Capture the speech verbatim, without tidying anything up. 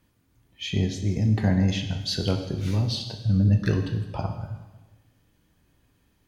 She is the incarnation of seductive lust and manipulative power.